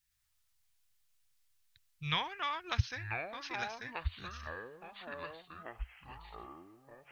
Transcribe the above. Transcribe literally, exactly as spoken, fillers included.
No, no, la sé. No, sí la sé. La sé.